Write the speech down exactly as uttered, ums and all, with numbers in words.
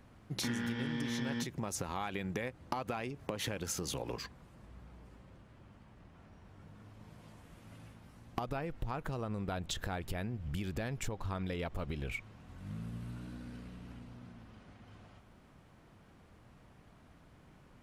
çizginin dışına çıkması halinde aday başarısız olur. Aday park alanından çıkarken birden çok hamle yapabilir.